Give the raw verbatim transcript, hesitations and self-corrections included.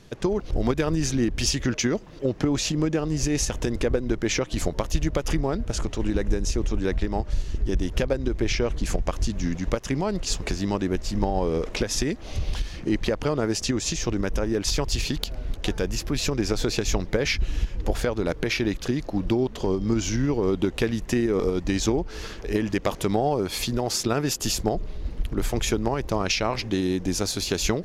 On modernise les piscicultures. On peut aussi moderniser certaines cabanes de pêcheurs qui font partie du patrimoine, parce qu'autour du lac d'Annecy, autour du lac Léman, il y a des cabanes de pêcheurs qui font partie du, du patrimoine, qui sont quasiment des bâtiments euh, classés. Et puis après, on investit aussi sur du matériel scientifique qui est à disposition des associations de pêche pour faire de la pêche électrique ou d'autres mesures de qualité euh, des eaux. Et le département euh, finance l'investissement, le fonctionnement étant à charge des, des associations.